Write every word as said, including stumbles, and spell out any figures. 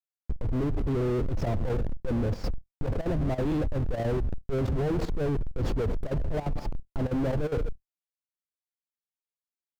nuclear example in this. Within a mile of Derry, there is one school which with flood collapse and another